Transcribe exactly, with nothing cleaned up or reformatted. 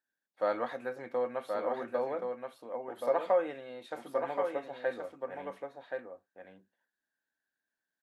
فالواحد لازم يطوّر نَفْسه أول بأول، يطوّر نَفْسه أول بأول، وبصراحة يعني شاف البرمجة وبصراحة فلوسها يعني حلوة، شاف البرمجة يعني فلوسها حلوة، يعني